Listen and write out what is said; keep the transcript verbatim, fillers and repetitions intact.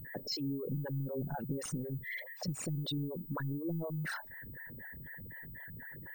to you in the middle of this, and to send you my love